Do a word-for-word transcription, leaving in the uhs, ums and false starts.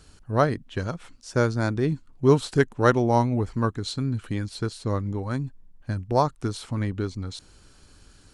Right, Jeff, says Andy. We'll stick right along with Murchison if he insists on going, and block this funny business.